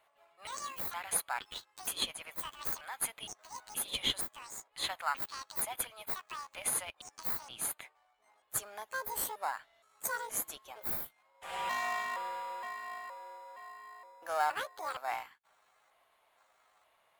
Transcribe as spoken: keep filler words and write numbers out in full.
Сара Спарк, тысяча девятьсот восемнадцатый — две тысячи шестой, шотландская писательница, поэтесса и ист. Темнота дешева. Чарльз Диккенс. Глава первая.